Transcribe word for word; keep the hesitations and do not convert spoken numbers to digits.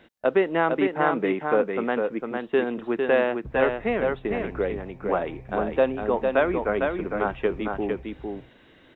a bit namby-pamby for, for men to be concerned with their, with their appearance in any great way. And then he got very, very sort of macho people